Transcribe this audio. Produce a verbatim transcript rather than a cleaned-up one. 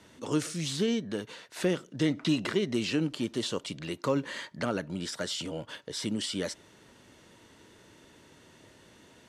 refusé de faire, d'intégrer des jeunes qui étaient sortis de l'école dans l'administration sénoussia.